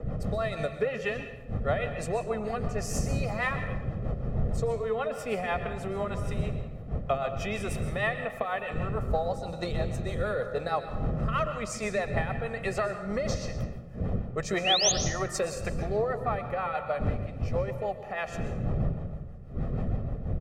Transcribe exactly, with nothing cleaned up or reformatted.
explain. The vision, right, is what we want to see happen. So what we want to see happen is we want to see uh, Jesus magnified in River Falls into the ends of the earth. And now, how do we see that happen is our mission, which we have over here, which says to glorify God by making joyful, passionate